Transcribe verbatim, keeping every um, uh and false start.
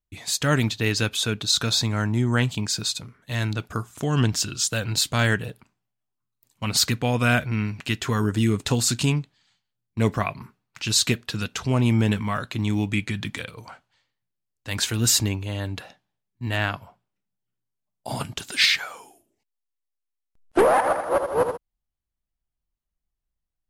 starting today's episode discussing our new ranking system and the performances that inspired it. Want to skip all that and get to our review of Tulsa King? No problem. Just skip to the twenty minute mark and you will be good to go. Thanks for listening, and now, on to the show.